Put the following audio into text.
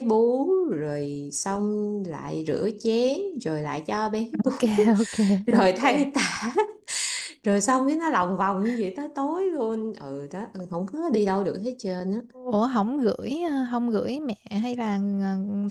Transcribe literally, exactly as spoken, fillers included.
bú, rồi xong lại rửa chén, rồi lại cho bé bú, Ok, ok, rồi ok. thay tã, rồi xong cái nó lòng vòng như vậy tới tối luôn. Ừ đó, ừ, không có đi đâu được hết trơn á. Ủa không gửi ờ, không gửi mẹ hay là ờ,